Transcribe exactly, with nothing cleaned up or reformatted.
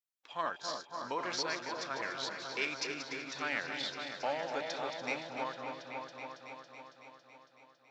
Parts, motorcycle tires, A T V tires, all the top name